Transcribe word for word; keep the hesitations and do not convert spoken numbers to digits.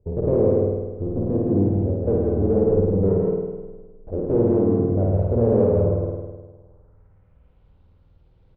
అయితే నా కష్టమైన